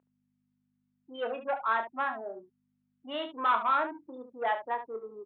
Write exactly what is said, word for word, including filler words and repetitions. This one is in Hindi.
यही जो आत्मा है ये एक महान तीर्थ यात्रा के लिए